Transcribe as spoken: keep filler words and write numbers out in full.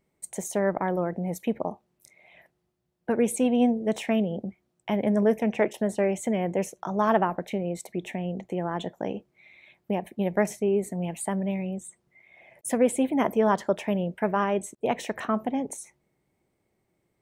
to serve our Lord and his people. But receiving the training, and in the Lutheran Church Missouri Synod, there's a lot of opportunities to be trained theologically. We have universities and we have seminaries. So receiving that theological training provides the extra confidence